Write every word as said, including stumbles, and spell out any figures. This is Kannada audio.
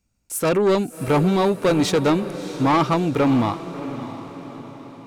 ಸರ್ವಂ ಬ್ರಹ್ಮೌಪನಿಷದಂ ಮಾಹಂ ಬ್ರಹ್ಮ.